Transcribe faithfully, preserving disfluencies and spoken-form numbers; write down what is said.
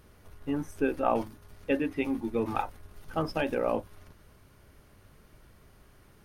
Instead of editing Google Maps, consider of